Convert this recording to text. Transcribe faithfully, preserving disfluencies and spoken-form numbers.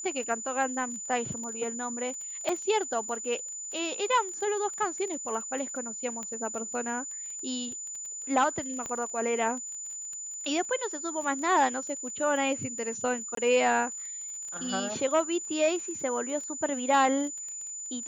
que cantó Gangnam Style, yo me olvidé el nombre, es cierto, porque eh, eran solo dos canciones por las cuales conocíamos a esa persona y la otra ni me acuerdo cuál era. Y después no se supo más nada, no se escuchó, nadie se interesó en Corea. Ajá. Y llegó B T S y se volvió súper viral. Y